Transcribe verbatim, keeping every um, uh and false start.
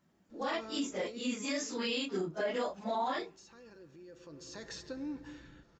What is the easiest way to Bedok Mall? Saya Revier von Sexton.